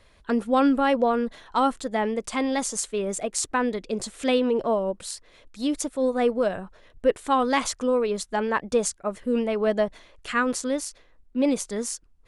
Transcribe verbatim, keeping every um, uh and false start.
And one by one, after them the ten lesser spheres expanded into flaming orbs. Beautiful they were, but far less glorious than that disk of whom they were the counsellors, ministers,